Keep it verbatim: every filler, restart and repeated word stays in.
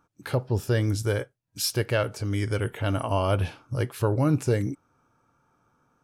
a couple things that stick out to me that are kind of odd. Like, for one thing,